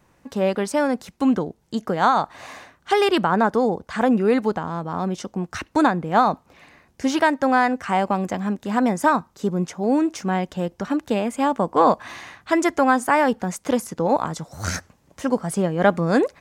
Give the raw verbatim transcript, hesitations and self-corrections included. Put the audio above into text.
계획을 세우는 기쁨도 있고요. 할 일이 많아도 다른 요일보다 마음이 조금 가뿐한데요. 두 시간 동안 가요광장 함께 하면서 기분 좋은 주말 계획도 함께 세워보고 한 주 동안 쌓여있던 스트레스도 아주 확 풀고 가세요, 여러분.